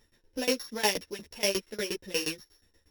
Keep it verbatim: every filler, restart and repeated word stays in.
Place red with K three, please.